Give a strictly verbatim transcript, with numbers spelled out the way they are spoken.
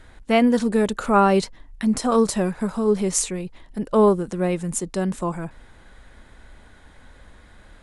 Then little Gerda cried and told her her whole history and all that the ravens had done for her.